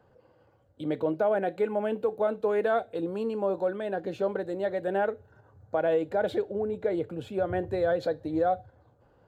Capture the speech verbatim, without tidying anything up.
y me contaba en aquel momento cuánto era el mínimo de colmena que ese hombre tenía que tener para dedicarse única y exclusivamente a esa actividad